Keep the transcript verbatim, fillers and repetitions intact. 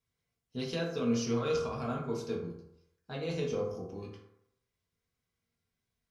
یکی از دانشجوهای خواهرم گفته بود اگه حجاب خوب بود